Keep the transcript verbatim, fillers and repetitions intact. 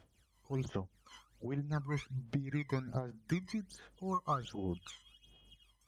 Also, will numbers be written as digits or as words?